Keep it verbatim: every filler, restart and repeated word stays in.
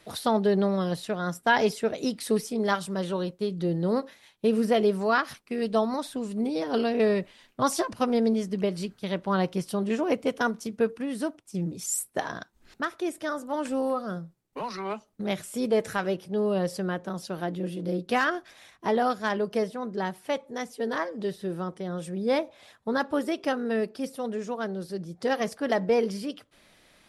pour cent de non euh, sur Insta et sur X aussi une large majorité de non. Et vous allez voir que dans mon souvenir, le- l'ancien Premier ministre de Belgique qui répond à la question du jour était un petit peu plus optimiste. Marc Esquins, bonjour. Bonjour. Merci d'être avec nous euh, ce matin sur Radio Judaïka. Alors, à l'occasion de la fête nationale de ce vingt et un juillet, on a posé comme euh, question du jour à nos auditeurs, est-ce que la Belgique